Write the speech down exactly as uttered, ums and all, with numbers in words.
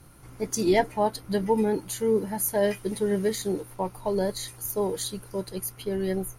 At the airport, the woman threw herself into revision for college so she could experience